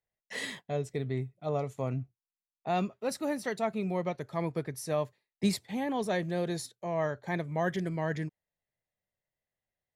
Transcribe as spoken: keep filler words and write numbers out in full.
That's gonna be a lot of fun. Um, let's go ahead and start talking more about the comic book itself. These panels I've noticed are kind of margin to margin